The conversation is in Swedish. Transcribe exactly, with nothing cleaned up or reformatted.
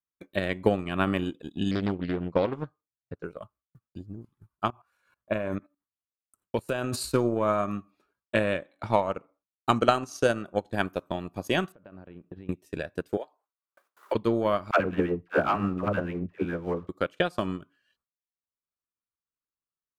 eh, gångarna med linoleumgolv. Heter det så? Ja. Eh, och sen så eh, har ambulansen åkt och hämtat någon patient för den har ringt till ett ett två. Och då hade det blivit an, hade ringt till vår sjuksköterska som